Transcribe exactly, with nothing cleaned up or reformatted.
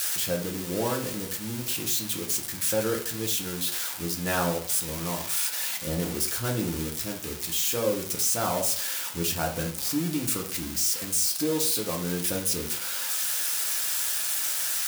which had been warned in the communications with the Confederate commissioners, was now thrown off. And it was cunningly attempted to show that the South, which had been pleading for peace and still stood on the defensive,